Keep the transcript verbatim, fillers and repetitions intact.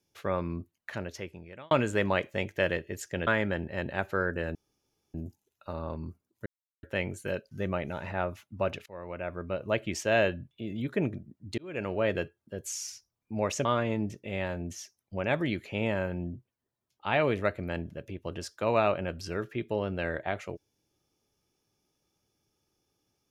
from kind of taking it on is they might think that it, it's going to time and, and effort and um, things that they might not have budget for or whatever. But like you said, you can do it in a way that that's more simplified, and whenever you can, I always recommend that people just go out and observe people in their actual